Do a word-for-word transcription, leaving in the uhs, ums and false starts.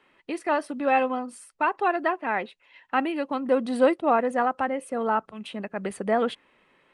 Isso que ela subiu era umas quatro horas da tarde. Amiga, quando deu dezoito horas, ela apareceu lá, a pontinha da cabeça dela.